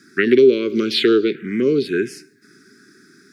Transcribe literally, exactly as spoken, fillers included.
Remember the law of my servant Moses.